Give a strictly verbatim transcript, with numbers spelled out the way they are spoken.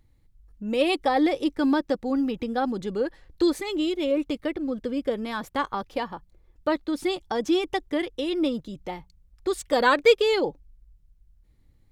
में कल्ल इक म्हत्तवपूर्ण मीटिंगा मूजब तुसें गी रेल टिकट मुलतवी करने आस्तै आखेआ हा पर तुसें अजें तक्कर एह् नेईं कीता ऐ। तुस करा 'रदे केह् ओ?